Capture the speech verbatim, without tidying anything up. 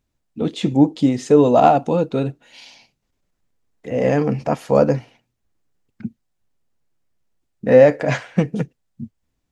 Notebook, celular, a porra toda. É, mano, tá foda. É, cara.